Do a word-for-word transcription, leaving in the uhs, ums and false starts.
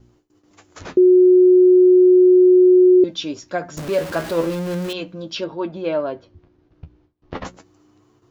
Как Сбер, который не умеет ничего делать.